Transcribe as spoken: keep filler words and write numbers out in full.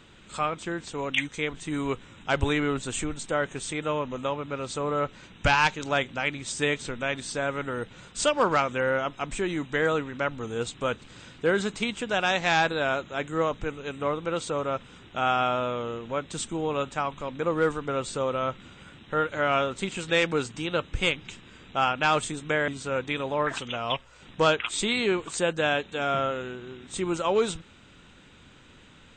concerts when you came to, I believe it was the Shooting Star Casino in Monoma, Minnesota, back in like ninety-six or ninety-seven or somewhere around there. I'm, I'm sure you barely remember this, but there's a teacher that I had. Uh, I grew up in, in northern Minnesota, uh, went to school in a town called Middle River, Minnesota. Her, her uh, teacher's name was Dina Pink. Uh, now she's married. She's uh, Dina Lawrence now. But she said that uh, she was always